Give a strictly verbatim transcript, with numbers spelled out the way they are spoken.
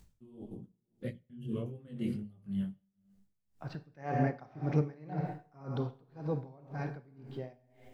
तो एक्सपीरियंस हुआ वो मैं देख लूँगा अपने आप। अच्छा पता है यार मैं काफ़ी मतलब मैंने ना अ, दोस्तों के साथ वो बॉनफायर कभी नहीं किया है।